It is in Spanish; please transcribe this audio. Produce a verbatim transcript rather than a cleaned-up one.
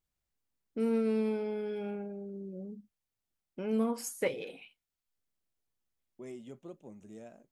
Mm, no sé. Güey, yo propondría